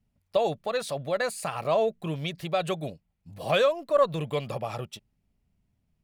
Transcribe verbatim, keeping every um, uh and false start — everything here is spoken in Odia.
ତ ଉପରେ ସବୁଆଡ଼େ ସାର ଆଉ କୃମି ଥିବା ଯୋଗୁଁ ଭୟଙ୍କର ଦୁର୍ଗନ୍ଧ ବାହାରୁଚି ।